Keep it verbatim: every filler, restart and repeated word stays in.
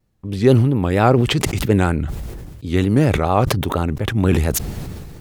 سبزین ہُند معیار وچھِتھ اطمینان ییٚلہ مےٚ راتھ دکان پیٹھٕ مٔلۍ ہیژ۔